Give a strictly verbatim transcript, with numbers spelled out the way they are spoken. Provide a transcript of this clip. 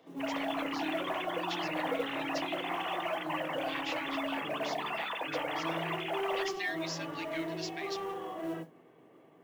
Next there, we simply go to the space.